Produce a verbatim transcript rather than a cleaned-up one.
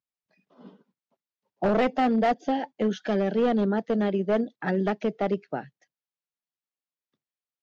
Horretan datza Euskal Herrian ematen ari den aldaketarik bat.